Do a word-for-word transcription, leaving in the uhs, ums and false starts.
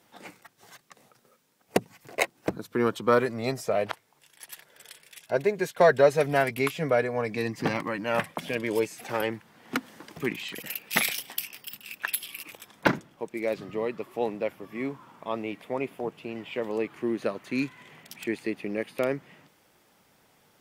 That's pretty much about it in the inside. I think this car does have navigation, but I didn't want to get into that right now. It's going to be a waste of time. Pretty sure. Hope you guys enjoyed the full in-depth review on the twenty fourteen Chevrolet Cruze L T. Be sure to stay tuned next time.